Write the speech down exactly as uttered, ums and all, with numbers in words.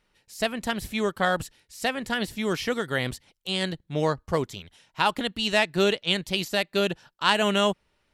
Seven times fewer carbs, seven times fewer sugar grams, and more protein. How can it be that good and taste that good? I don't know.